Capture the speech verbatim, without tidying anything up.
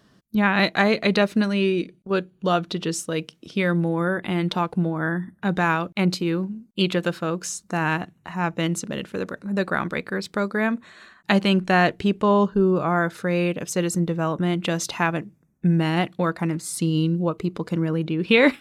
Yeah, I, I definitely would love to just like hear more and talk more about and to each of the folks that have been submitted for the the Groundbreakers program. I think that people who are afraid of citizen development just haven't met or kind of seen what people can really do here.